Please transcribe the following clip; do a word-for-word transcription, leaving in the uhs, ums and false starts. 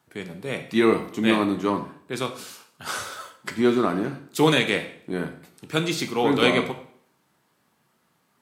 표현인데 Dear 존경하는 네. 존. 그래서 Dear 존 아니에요? 존에게 예. 편지식으로 그러니까. 너에게 보...